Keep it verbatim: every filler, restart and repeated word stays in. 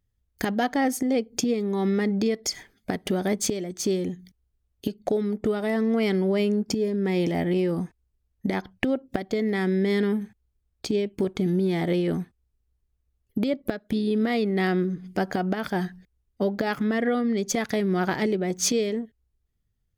Kabakas lake tye i ngom madit pa twake acel acel i kom twake angwen weng tye mail aryo dok tut pa te nam meno tye puti mia aryo. Dit pa pii ma i nam pa kabaka ogak marom ni cake mwaka alip acel